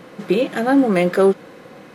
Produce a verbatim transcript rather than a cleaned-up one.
Bé, en el moment que